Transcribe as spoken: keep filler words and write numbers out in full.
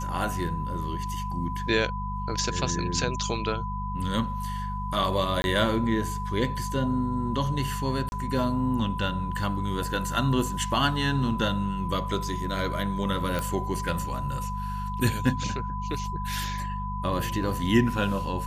Asien, also richtig gut. Ja, aber ist ja fast äh, im Zentrum da. Ja. Aber ja, irgendwie das Projekt ist dann doch nicht vorwärts gegangen und dann kam irgendwie was ganz anderes in Spanien und dann war plötzlich innerhalb einen Monat war der Fokus ganz woanders. Aber steht auf jeden Fall noch auf